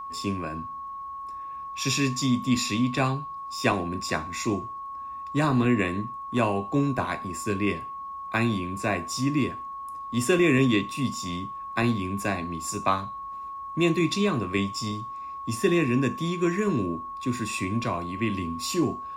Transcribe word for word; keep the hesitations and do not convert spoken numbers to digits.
经文。士师记第十一章向我们讲述亚捫人要攻打以色列，安营在基列，以色列人也聚集安营在米斯巴。面对这样的危机，以色列人的第一个任务就是寻找一位领袖